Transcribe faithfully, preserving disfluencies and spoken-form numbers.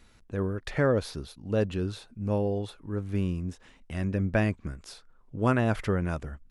There were terraces, ledges, knolls, ravines, and embankments, one after another,